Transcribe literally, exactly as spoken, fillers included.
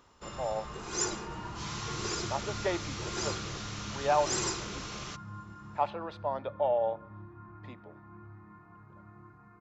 Paul. Not just gay people. This is a reality. How should I respond to all people?